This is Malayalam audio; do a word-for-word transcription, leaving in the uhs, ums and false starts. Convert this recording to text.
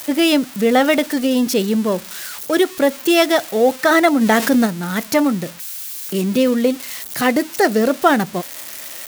ുകയും വിളവെടുക്കുകയും ചെയ്യുമ്പോൾ ഒരു പ്രത്യേക ഓക്കാനമുണ്ടാക്കുന്ന നാറ്റമുണ്ട്. എൻ്റെ ഉള്ളിൽ കടുത്ത വെറുപ്പാണപ്പോൾ.